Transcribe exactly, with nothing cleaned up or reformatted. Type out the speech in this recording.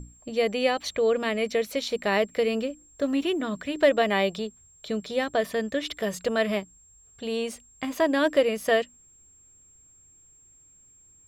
यदि आप store manager से शिकायत करेंगे तो मेरी नौकरी पर बन आएगी क्योंकि आप असंतुष्ट कस्टमर हैं। प्लीज़ ऐसा न करें, सर।